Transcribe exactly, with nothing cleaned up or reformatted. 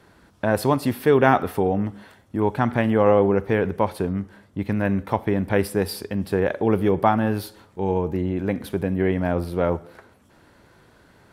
Uh, so once you've filled out the form, your campaign U R L will appear at the bottom. You can then copy and paste this into all of your banners or the links within your emails as well.